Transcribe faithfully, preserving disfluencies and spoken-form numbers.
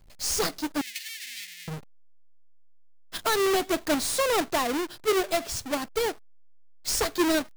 ça qui t'a on mette comme son taille pour nous exploiter ça qui n'a